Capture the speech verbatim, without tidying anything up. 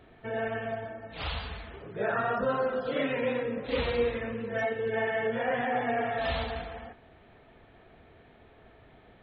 قبل